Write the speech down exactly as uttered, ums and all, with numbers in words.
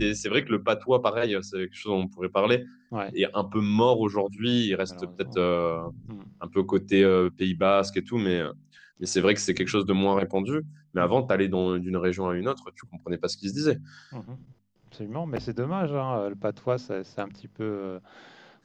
c'est, c'est vrai que le patois, pareil, c'est quelque chose dont on pourrait parler, ouais. est un peu mort aujourd'hui. Il reste peut-être euh, mmh. un peu côté euh, Pays Basque et tout, mais, mais c'est vrai que c'est quelque chose de moins répandu. Mais avant, tu allais d'une région à une autre, tu comprenais pas ce qu'ils se disaient. Mmh. Absolument, mais c'est dommage. Hein. Le patois, c'est, c'est un petit peu... Euh...